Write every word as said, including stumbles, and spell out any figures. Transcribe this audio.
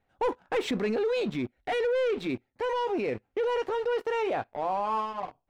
Oh, I should bring a Luigi. Hey, Luigi, come over here. You gotta come to Estrella. Oh.